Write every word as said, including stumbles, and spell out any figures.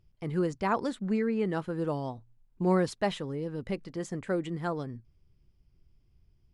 and who is doubtless weary enough of it all, more especially of Epictetus and Trojan Helen.